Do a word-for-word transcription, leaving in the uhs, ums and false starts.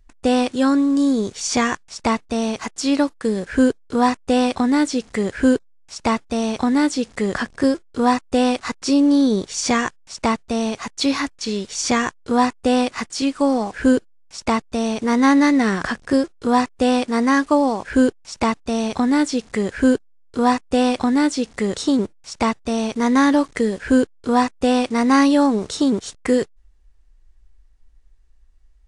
手よんに飛車、下手はちろく歩、上手同じく歩、下手同じく角、上手はちに飛車、下手はちはち飛車、上手はちご歩、下手なななな角、上手ななご歩、下手同じく歩、上手同じく金、下手ななろく歩、上手ななよん金引く。